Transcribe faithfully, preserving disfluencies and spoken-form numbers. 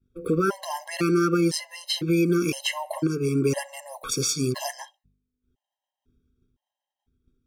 kubanga mbeera n'abayizi b'ekibiina ekyokuna bembeera nnene okusisinkana.